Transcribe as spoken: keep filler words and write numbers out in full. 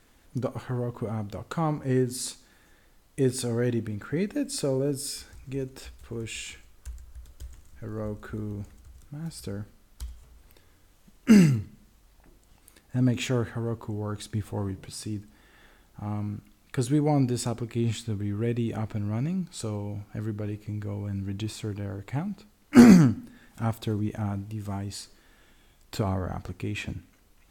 dot heroku app dot com is it's already been created. So let's git push Heroku master and make sure Heroku works before we proceed, um, because we want this application to be ready, up and running, so everybody can go and register their account after we add device to our application.